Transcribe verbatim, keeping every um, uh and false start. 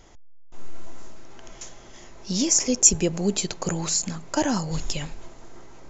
если тебе будет грустно караоке